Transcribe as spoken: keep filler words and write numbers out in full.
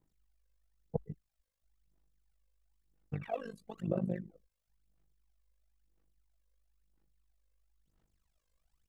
بنحاول نظبطها بقى، فاهم؟